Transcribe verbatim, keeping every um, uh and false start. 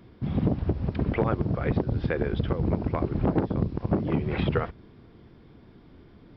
Plywood base, as I said, it was twelve mil plywood base on, on a uni strut.